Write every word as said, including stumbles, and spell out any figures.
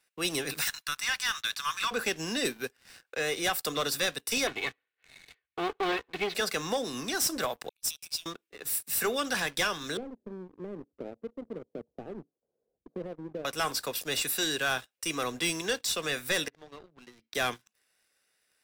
Och ingen vill vänta till Agenda, utan man vill ha besked nu eh, i Aftonbladets webb-tv. Och, och det finns ganska många som drar på det. Så liksom, från det här gamla landskapet som på något sätt fanns, så har vi idag ett landskap som är tjugofyra timmar om dygnet, som är väldigt många olika